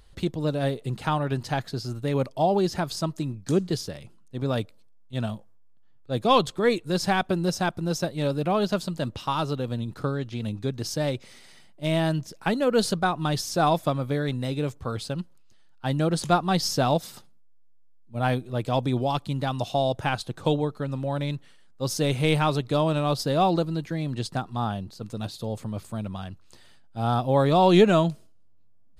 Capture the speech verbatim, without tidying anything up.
people that I encountered in Texas is that they would always have something good to say. They'd be like, you know, like, oh, it's great. This happened, this happened, this, that. You know, they'd always have something positive and encouraging and good to say. And I notice about myself, I'm a very negative person. I notice about myself when I, like, I'll be walking down the hall past a coworker in the morning. They'll say, hey, how's it going? And I'll say, oh, living the dream, just not mine. Something I stole from a friend of mine. Uh, or, oh, you know,